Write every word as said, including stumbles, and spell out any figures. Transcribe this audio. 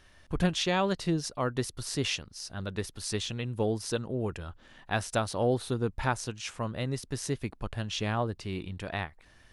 Potentialities are dispositions, and a disposition involves an order, as does also the passage from any specific potentiality into act.